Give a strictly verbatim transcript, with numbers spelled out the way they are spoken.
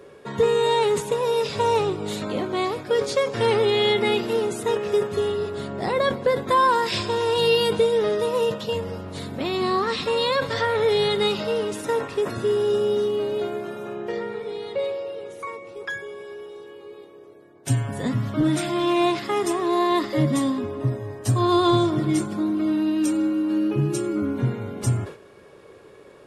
ऐसे है ये मैं कुछ कर नहीं सकती, तड़पता है ये दिल लेकिन मैं आहें भर नहीं सकती। जख्म है हरा हरा और तुम